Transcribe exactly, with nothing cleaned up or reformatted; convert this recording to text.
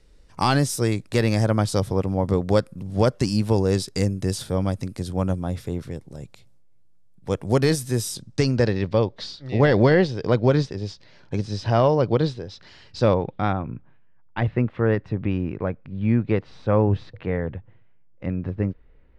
honestly, getting ahead of myself a little more, but what what the evil is in this film, I think, is one of my favorite. Like, what what is this thing that it evokes? Yeah. Where where is it? Like, what is this? Is this like, is this hell? Like, what is this? So, um, I think for it to be like, you get so scared in the thing.